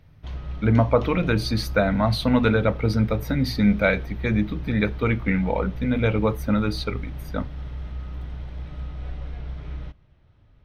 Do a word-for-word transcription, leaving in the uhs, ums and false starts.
Le mappature del sistema sono delle rappresentazioni sintetiche di tutti gli attori coinvolti nell'erogazione del servizio.